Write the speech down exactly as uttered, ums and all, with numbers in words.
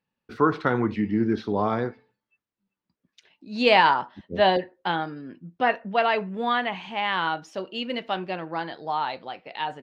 The first time, would you do this live? Yeah, Okay. the um, but what I wanna have so even if I'm gonna run it live, like, as a